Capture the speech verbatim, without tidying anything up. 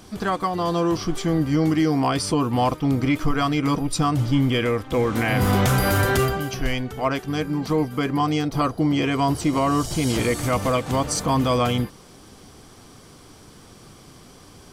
Ընտրական անորոշություն Գյումրիում այսօր Մարտուն Գրիգորյանի լռության հինգերորդ օրն է։ Ինչու են պարեկներն ուժով բերմանի ենթարկում երևանցի վարորդին երեք հրապարակված սկանդալային